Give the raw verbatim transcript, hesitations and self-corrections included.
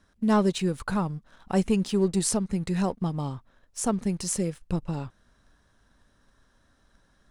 Now that you have come, I think you will do something to help Mamma, something to save Papa."